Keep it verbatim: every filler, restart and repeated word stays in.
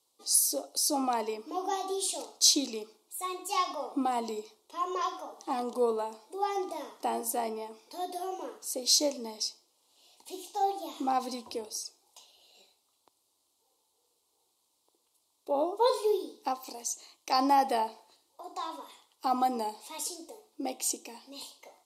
So- Somali, Mogadishu, Chile, Santiago, Mali, Bamako, Angola, Luanda, Tanzania, Dodoma, Seychelles, Victoria, Mauritius, Port Louis, Afras, Canada, Ottawa, Amana, Washington, Mexico, Mexico.